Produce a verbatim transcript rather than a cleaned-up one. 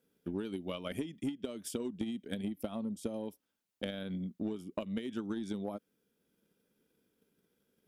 really well. Like he he dug so deep and he found himself and was a major reason why